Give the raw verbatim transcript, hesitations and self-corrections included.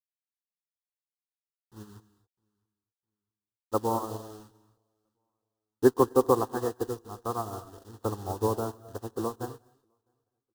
طب هو في كورسات ولا حاجة كده سمعتها عن امتى الموضوع ده بحيث اللي هو فاهم